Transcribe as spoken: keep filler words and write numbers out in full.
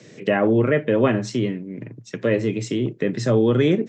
te aburre, pero bueno, sí, en- se puede decir que sí, te empieza a aburrir